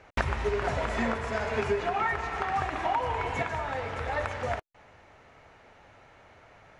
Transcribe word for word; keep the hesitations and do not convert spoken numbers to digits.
George going holy tally. That's good.